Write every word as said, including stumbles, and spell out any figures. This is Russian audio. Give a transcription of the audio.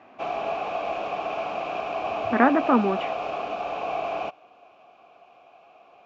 Рада помочь.